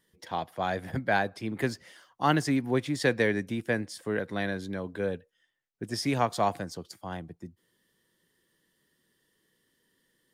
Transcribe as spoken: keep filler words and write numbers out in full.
top five bad team. Because honestly, what you said there, the defense for Atlanta is no good, but the Seahawks offense looks fine. But the